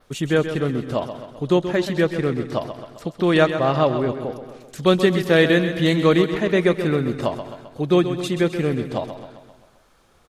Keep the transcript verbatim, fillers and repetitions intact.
구십여 킬로미터, 고도 팔십여 킬로미터, 속도 약 마하 오였고 두 번째 미사일은 비행거리 팔백여 킬로미터, 고도 육십여 킬로미터,